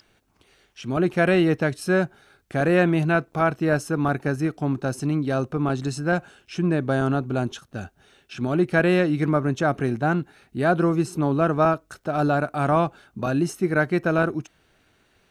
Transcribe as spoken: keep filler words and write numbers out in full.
Shimoliy Koreya yetakchisi Koreya Mehnat partiyasi markaziy qo'mitasining yalpi majlisida shunday bayonot bilan chiqdi. Shimoliy Koreya yigirma birinchi apreldan yadroviy sinovlar va qit'alararo ballistik raketalar